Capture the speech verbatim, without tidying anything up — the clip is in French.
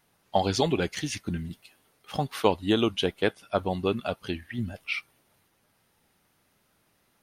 En raison de la crise économique, Frankford Yellow Jackets abandonne après huit matchs.